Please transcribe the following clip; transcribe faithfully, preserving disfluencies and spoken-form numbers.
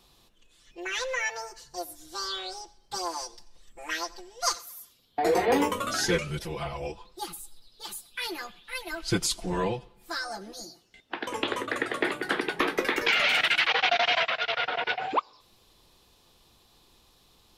My mommy is very big, like this. Said Little Owl. Yes, yes, I know, I know. Said Squirrel. Follow me.